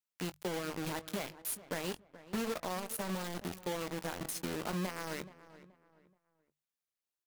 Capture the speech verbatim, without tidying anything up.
before we had kids, right? We were all somewhere before we got into a marriage